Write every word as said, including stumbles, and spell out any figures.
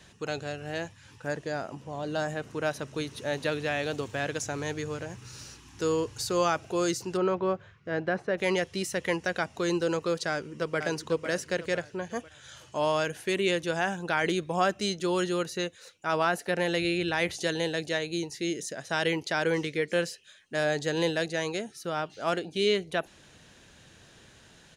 पूरा घर है, घर का मोहल्ला है, पूरा सब कोई जग जाएगा। दोपहर का समय भी हो रहा है। तो सो आपको इस दोनों को दस सेकंड या तीस सेकंड तक आपको इन दोनों को द बटन्स को प्रेस करके रखना है और फिर ये जो है गाड़ी बहुत ही ज़ोर ज़ोर से आवाज़ करने लगेगी, लाइट्स जलने लग जाएगी, इनकी सारे चारों इंडिकेटर्स जलने लग जाएंगे। सो आप और ये जब